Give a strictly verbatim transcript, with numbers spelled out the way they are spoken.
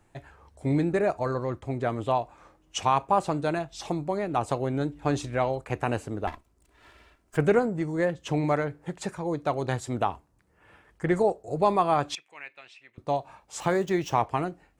국민들의 언론을 통제하면서 좌파 선전의 선봉에 나서고 있는 현실이라고 개탄했습니다. 그들은 미국의 종말을 획책하고 있다고도 했습니다. 그리고 오바마가 집권했던 시기부터 사회주의 좌파는